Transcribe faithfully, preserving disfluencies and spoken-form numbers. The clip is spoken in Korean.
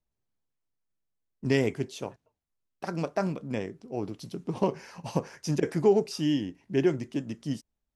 네, 그쵸. 딱, 맞- 딱, 맞- 네. 어, 너 진짜 또, 어, 진짜 그거 혹시 매력 느끼, 느끼,